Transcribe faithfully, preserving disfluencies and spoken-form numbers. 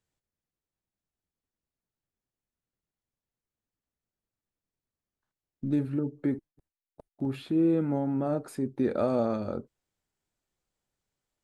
Développé couché, mon max était à